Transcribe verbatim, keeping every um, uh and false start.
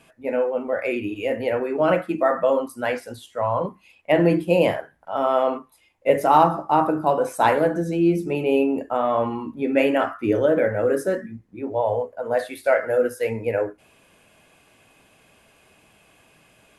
you know, when we're eighty. And, you know, we want to keep our bones nice and strong, and we can. Um, it's off, often called a silent disease, meaning um, you may not feel it or notice it. You, you won't unless you start noticing, you know,